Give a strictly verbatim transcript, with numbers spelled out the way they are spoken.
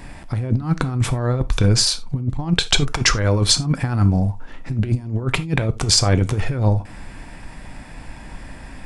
I had not gone far up this when Pont took the trail of some animal and began working it up the side of the hill.